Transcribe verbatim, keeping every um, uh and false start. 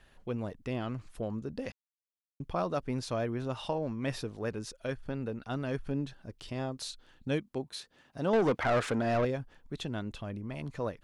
when let down, formed the desk. And piled up inside was a whole mess of letters, opened and unopened, accounts, notebooks, and all the paraphernalia which an untidy man collects.